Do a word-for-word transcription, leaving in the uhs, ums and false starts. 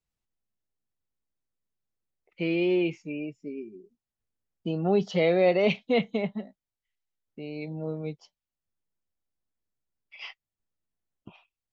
Sí, sí, sí. Sí, muy chévere. Sí, muy, muy chévere.